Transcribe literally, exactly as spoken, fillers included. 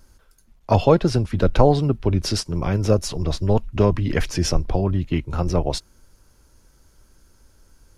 Auch heute sind wieder tausende Polizisten im Einsatz, um das Nordderby F C Sankt Pauli gegen Hansa Rostock.